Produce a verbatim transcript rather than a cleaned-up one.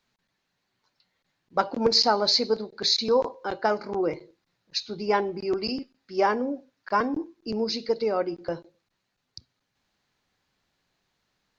Va començar la seva educació a Karlsruhe, estudiant violí, piano, cant i música teòrica.